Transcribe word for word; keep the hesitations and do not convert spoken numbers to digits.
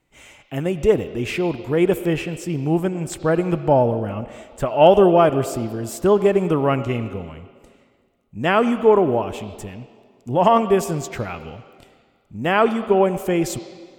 And they did it. They showed great efficiency, moving and spreading the ball around to all their wide receivers, still getting the run game going. Now you go to Washington, long distance travel. Now you go and face